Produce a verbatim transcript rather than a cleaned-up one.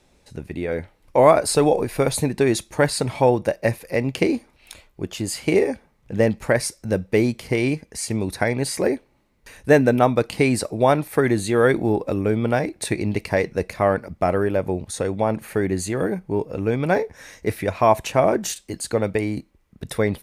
to the video. Alright, so what we first need to do is press and hold the F N key, which is here, and then press the B key simultaneously. Then the number keys one through to zero will illuminate to indicate the current battery level. So one through to zero will illuminate. If you're half charged, it's going to be between